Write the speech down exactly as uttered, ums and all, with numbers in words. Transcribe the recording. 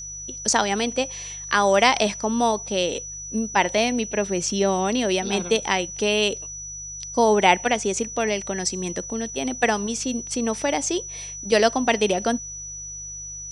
O sea, obviamente ahora es como que parte de mi profesión y obviamente claro. hay que cobrar, por así decir, por el conocimiento que uno tiene, pero a mí si, si no fuera así, yo lo compartiría con